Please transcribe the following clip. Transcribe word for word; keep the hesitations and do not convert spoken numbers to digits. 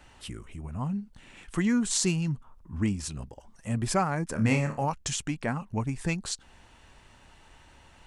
you," he went on, "for you seem reasonable, and besides, a man ought to speak out what he thinks